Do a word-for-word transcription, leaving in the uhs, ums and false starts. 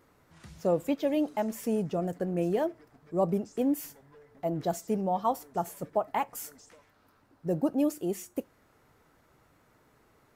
So featuring M C Jonathan Mayer, Robin Ince, and Justin Morehouse plus support acts. The good news is